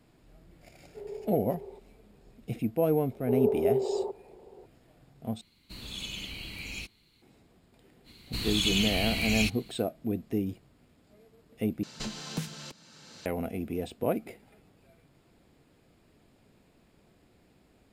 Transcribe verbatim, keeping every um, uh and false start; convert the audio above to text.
Or, if you buy one for an A B S, I'll it goes in there and then hooks up with the A B S on an A B S bike.